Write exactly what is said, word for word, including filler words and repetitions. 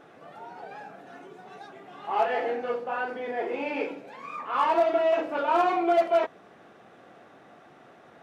अरे हिंदुस्तान भी नहीं, आलम इस्लाम में तो